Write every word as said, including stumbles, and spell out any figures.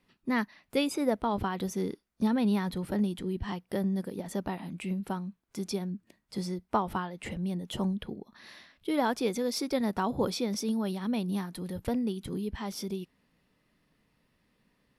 那这一次的爆发就是亚美尼亚族分离主义派跟那个亚塞拜然军方之间就是爆发了全面的冲突。据了解，这个事件的导火线是因为亚美尼亚族的分离主义派势力